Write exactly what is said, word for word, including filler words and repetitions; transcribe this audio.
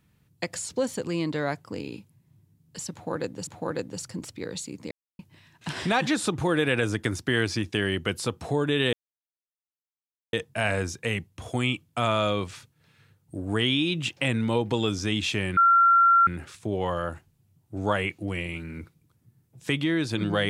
explicitly and directly supported this, supported this conspiracy theory. Not just supported it as a conspiracy theory, but supported it as a point of rage and mobilization for right-wing figures and mm-hmm.